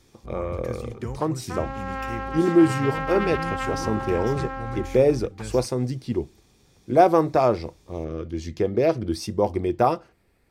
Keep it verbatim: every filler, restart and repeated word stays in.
euh, trente-six ans. Il mesure un mètre soixante et onze et pèse soixante-dix kilos. L'avantage euh, de Zuckerberg, de Cyborg Meta,